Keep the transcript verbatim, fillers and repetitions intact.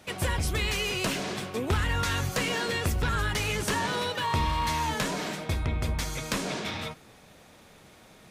Touch me. Why do I feel this party's over?